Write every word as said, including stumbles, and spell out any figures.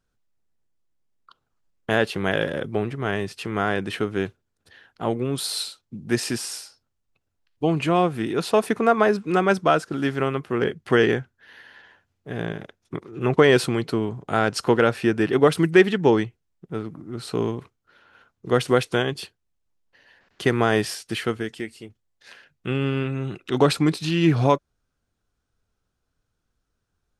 É, Tim Maia é bom demais. Tim Maia, deixa eu ver. Alguns desses. Bon Jovi, eu só fico na mais, na mais básica, Live on a Pray- Prayer. É, não conheço muito a discografia dele. Eu gosto muito de David Bowie. Eu, eu sou. Gosto bastante. Que mais? Deixa eu ver aqui, aqui. Hum, eu gosto muito de rock.